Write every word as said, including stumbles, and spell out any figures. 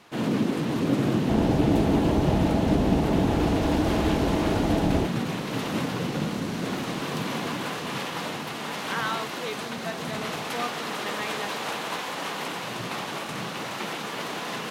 Ah, ok, quindi praticamente fuoco non è mai lasciato.